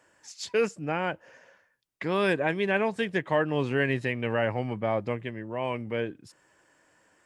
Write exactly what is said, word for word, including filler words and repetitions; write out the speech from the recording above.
It's just not good. I mean, I don't think the Cardinals are anything to write home about. Don't get me wrong, but